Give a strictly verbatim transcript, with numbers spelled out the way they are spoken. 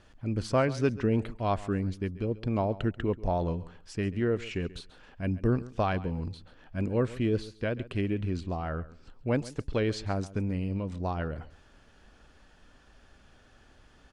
And besides the drink offerings, they built an altar to Apollo, savior of ships, and burnt thigh bones. And Orpheus dedicated his lyre, whence the place has the name of Lyra.